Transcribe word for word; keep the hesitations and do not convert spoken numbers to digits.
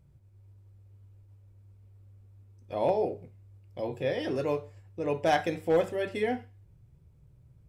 Oh, okay, a little little back and forth right here.